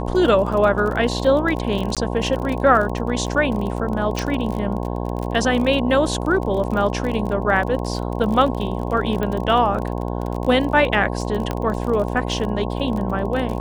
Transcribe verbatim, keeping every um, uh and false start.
Pluto, however, I still retained sufficient regard to restrain me from maltreating him, as I made no scruple of maltreating the rabbits, the monkey, or even the dog, when by accident or through affection they came in my way.